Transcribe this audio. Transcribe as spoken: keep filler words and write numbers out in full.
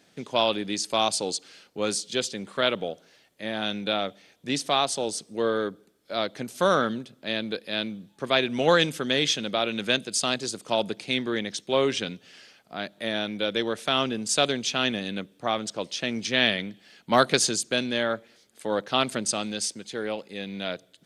quality of these fossils was just incredible. And uh, these fossils were uh, confirmed and, and provided more information about an event that scientists have called the Cambrian explosion. Uh, and uh, they were found in southern China in a province called Chengjiang. Marcus has been there for a conference on this material in uh,